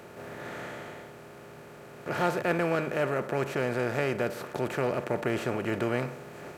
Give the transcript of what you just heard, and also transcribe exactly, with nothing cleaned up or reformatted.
Has anyone ever approached you and said, hey, that's cultural appropriation, what you're doing?